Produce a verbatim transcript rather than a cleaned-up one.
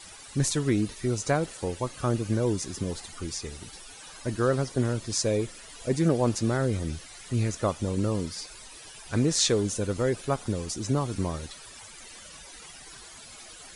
Mister Reed feels doubtful what kind of nose is most appreciated. A girl has been heard to say, "I do not want to marry him, he has got no nose." And this shows that a very flat nose is not admired.